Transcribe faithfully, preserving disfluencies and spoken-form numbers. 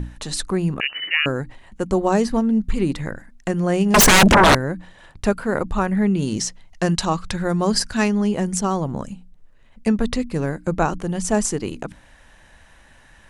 to scream her that the wise woman pitied her, and laying aside her, took her upon her knees, and talked to her most kindly and solemnly, in particular about the necessity of